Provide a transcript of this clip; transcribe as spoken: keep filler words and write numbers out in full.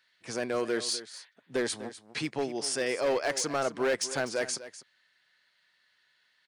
Because I know there's there's people will say, oh, X amount of bricks times X.